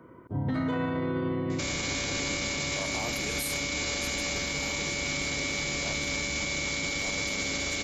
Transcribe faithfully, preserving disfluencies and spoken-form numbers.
obvious.